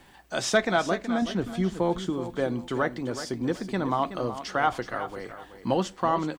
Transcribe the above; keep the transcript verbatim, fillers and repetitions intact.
Uh, second, I'd like to mention a few folks who have been directing a significant amount of traffic our way. Most prominent